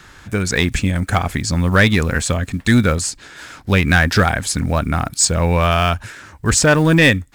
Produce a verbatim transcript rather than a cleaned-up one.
those eight p.m. coffees on the regular, so I can do those late night drives and whatnot. So uh, we're settling in.